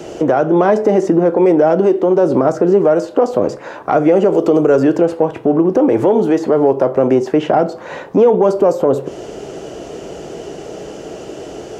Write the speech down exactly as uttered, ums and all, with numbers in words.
Mas tem sido recomendado o retorno das máscaras em várias situações. Avião já voltou no Brasil, transporte público também. Vamos ver se vai voltar para ambientes fechados. Em algumas situações...